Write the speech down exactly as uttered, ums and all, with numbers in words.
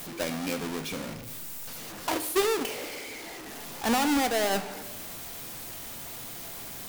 they never return? I think, and I'm not a,